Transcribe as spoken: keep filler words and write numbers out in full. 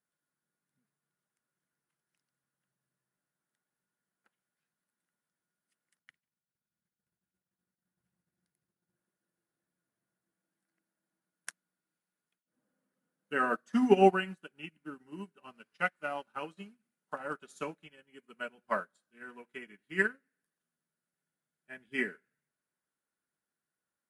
There are two O-rings that need to be removed on the check valve housing prior to soaking any of the metal parts. They are located here and here.